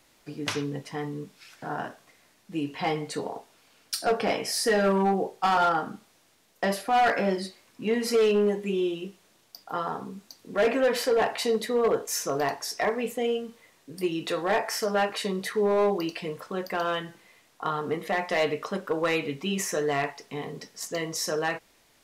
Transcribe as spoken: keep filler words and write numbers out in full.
using the ten, uh, the pen tool. Okay, so um, as far as using the um, regular selection tool, it selects everything. The direct selection tool we can click on. Um, in fact, I had to click away to deselect and then select